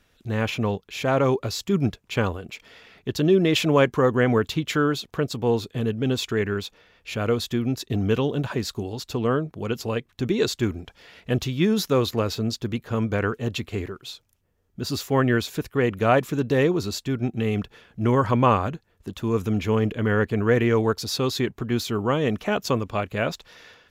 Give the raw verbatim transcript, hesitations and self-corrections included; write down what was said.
National Shadow a Student Challenge. It's a new nationwide program where teachers, principals, and administrators shadow students in middle and high schools to learn what it's like to be a student and to use those lessons to become better educators. Missus Fournier's fifth grade guide for the day was a student named Noor Hamad. The two of them joined American Radio Works associate producer Ryan Katz on the podcast.